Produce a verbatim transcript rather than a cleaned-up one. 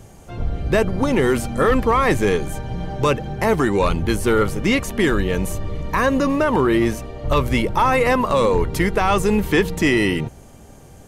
that winners earn prizes, but everyone deserves the experience and the memories of the I M O two thousand fifteen.